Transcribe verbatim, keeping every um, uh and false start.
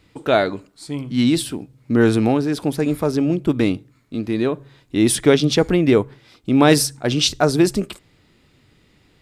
o cargo. Sim. E isso, meus irmãos, eles conseguem fazer muito bem, entendeu? E é isso que a gente aprendeu. E, mas a gente, às vezes, tem que